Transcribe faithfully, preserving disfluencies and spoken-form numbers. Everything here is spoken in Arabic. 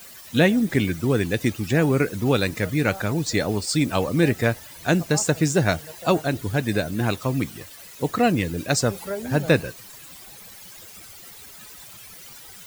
لا يمكن للدول التي تجاور دولا كبيرة كروسيا أو الصين أو أمريكا أن تستفزها أو أن تهدد أمنها القومي. أوكرانيا للأسف هددت.